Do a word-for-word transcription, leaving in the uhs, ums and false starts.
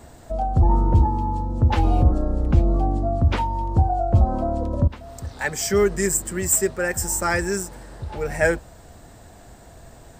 I'm sure these three simple exercises will help